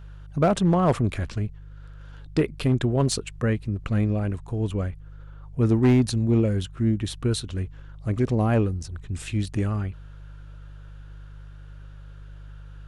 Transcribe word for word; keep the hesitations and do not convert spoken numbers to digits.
About a mile from Ketley, Dick came to one such break in the plain line of causeway, where the reeds and willows grew dispersedly like little islands and confused the eye.